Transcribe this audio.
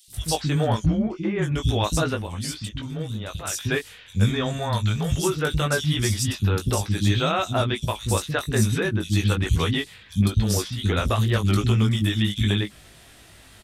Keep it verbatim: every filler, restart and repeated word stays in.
forcément un coût et elle ne pourra pas avoir lieu si tout le monde n'y a pas accès. Néanmoins, de nombreuses alternatives existent d'ores et déjà, avec parfois certaines aides déjà déployées. Notons aussi que la barrière de l'autonomie des véhicules électriques